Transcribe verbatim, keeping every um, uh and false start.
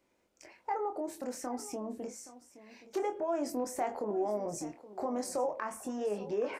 Era uma construção simples, que depois, no século onze, começou a se erguer